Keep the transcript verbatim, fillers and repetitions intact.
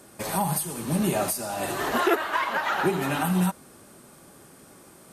Oh, it's really windy outside. Wait a minute, I'm not.